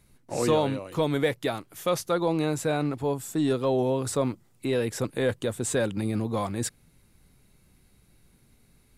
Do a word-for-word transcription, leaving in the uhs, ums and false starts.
oj, som oj, oj. kom i veckan. Första gången sedan på fyra år som Ericsson ökar försäljningen organiskt.